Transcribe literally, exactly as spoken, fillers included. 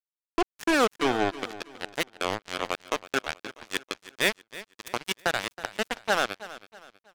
소프트웨어로 했죠. 여러 가지 것들을 만들고 이제 던지는데 전기차랑 세탁차라는